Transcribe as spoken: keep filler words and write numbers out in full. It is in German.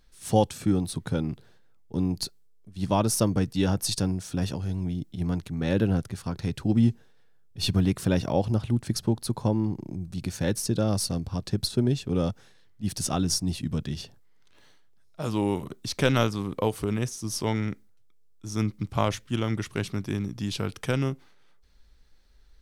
fortführen zu können. Und wie war das dann bei dir? Hat sich dann vielleicht auch irgendwie jemand gemeldet und hat gefragt, hey Tobi, ich überlege vielleicht auch nach Ludwigsburg zu kommen. Wie gefällt es dir da? Hast du ein paar Tipps für mich oder lief das alles nicht über dich? Also ich kenne also auch für nächste Saison sind ein paar Spieler im Gespräch mit denen, die ich halt kenne.